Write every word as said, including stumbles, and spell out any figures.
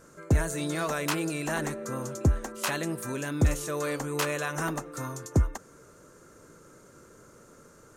Yazi nyoka iningi lana go. Hlale ngivula amehlo everywhere la ngihamba khona.